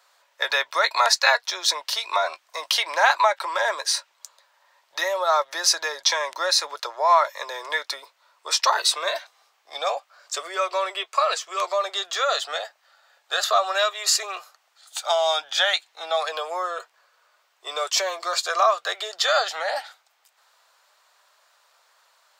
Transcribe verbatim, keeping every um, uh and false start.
If they break my statutes and keep my and keep not my commandments, then will I visit their transgressor with the rod and their iniquity with stripes, man. You know? So we are going to get punished. We are going to get judged, man. That's why whenever you see uh, Jake, you know, in the word, you know, transgress their law, they get judged, man.